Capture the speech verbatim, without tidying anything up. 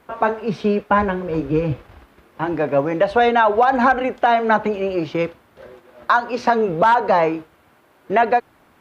pag-isipan ng maigi ang gagawin. That's why na one hundred time nating iniisip ang isang bagay na gagawin